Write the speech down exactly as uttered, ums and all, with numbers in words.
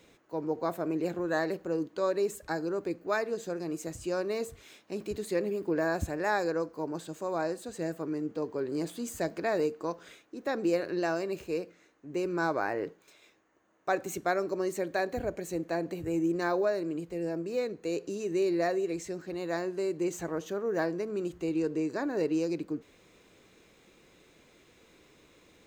Convocó a familias rurales, productores, agropecuarios, organizaciones e instituciones vinculadas al agro, como Sofoval, Sociedad de Fomento Colonia Suiza, Cradeco, y también la O N G de Maval. Participaron como disertantes representantes de DINAGUA, del Ministerio de Ambiente, y de la Dirección General de Desarrollo Rural del Ministerio de Ganadería y Agricultura.